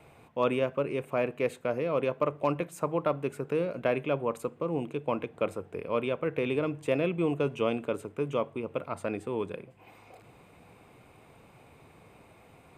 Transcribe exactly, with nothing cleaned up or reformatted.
और यहाँ पर ये फायर कैश का है। और यहाँ पर कॉन्टैक्ट सपोर्ट आप देख सकते हैं, डायरेक्टली आप व्हाट्सएप पर उनके कॉन्टैक्ट कर सकते हैं। और यहाँ पर टेलीग्राम चैनल भी उनका ज्वाइन कर सकते हैं, जो आपको यहाँ पर आसानी से हो जाएगा।